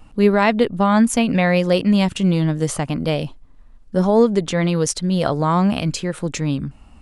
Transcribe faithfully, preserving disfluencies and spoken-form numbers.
We arrived at Vaughan Saint Mary late in the afternoon of the second day. The whole of the journey was to me a long and tearful dream.